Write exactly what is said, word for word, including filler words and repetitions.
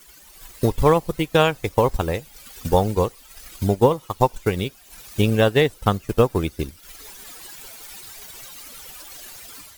ওঠৰ শতিকাৰ শেষৰ ফালে বংগত মোগল শাসক শ্ৰেণীক ইংৰাজে স্থানচ্যুত কৰিছিল।